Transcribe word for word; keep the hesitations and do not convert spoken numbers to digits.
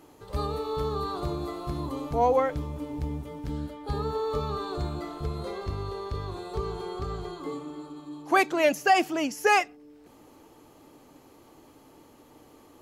Forward. Quickly and safely sit.